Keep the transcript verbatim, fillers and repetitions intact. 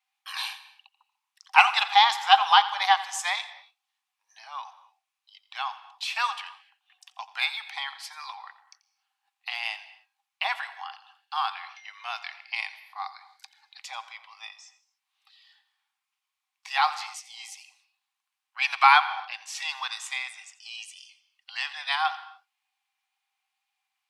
I don't get a pass because I don't like what they have to say? No, you don't. Children, obey your parents in the Lord, and everyone honor your mother and father. I tell people this. Theology is easy. Reading the Bible and seeing what it says is easy. Living it out,